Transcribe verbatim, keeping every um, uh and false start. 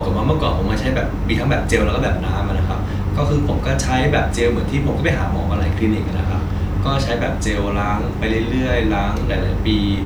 ผมว่าเมื่อก่อนผมมาใช้แบบมีทั้งแบบเจลแล้วก็แบบน้ำนะครับก็คือผมก็ใช้แบบเจลเหมือนที่ผมก็ไปหาหมอมาหลายคลินิกนะครับก็ใช้แบบเจลล้างไปเรื่อยๆล้างหลายๆปี